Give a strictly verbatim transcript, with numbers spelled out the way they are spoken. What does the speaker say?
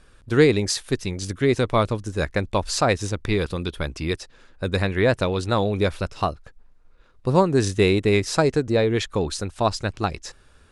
The railings, fittings, the greater part of the deck and top side disappeared on the twentieth, and the Henrietta was now only a flat hulk. But on this day they sighted the Irish coast and Fastnet Light.